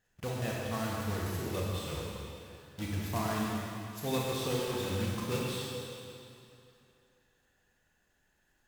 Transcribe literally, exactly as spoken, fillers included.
don't have time for a full episode. You can find full episodes and new clips